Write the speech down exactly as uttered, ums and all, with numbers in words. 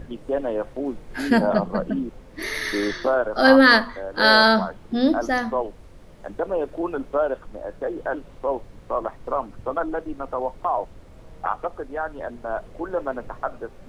التي كان يفوز فيها الرئيس بفارق ألف صوت، عندما يكون الفارق مئتي ألف صوت لصالح ترامب، فما الذي نتوقعه؟ أعتقد يعني أن كل ما نتحدث